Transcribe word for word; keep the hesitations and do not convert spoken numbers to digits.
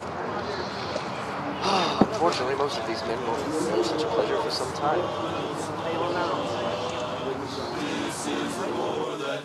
Unfortunately, most of these men won't know such a pleasure for some time. They will know.